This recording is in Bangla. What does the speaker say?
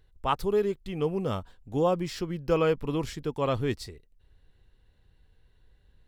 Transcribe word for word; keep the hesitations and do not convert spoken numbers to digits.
পাথরের একটি নমুনা গোয়া বিশ্ববিদ্যালয়ে প্রদর্শিত করা হয়েছে।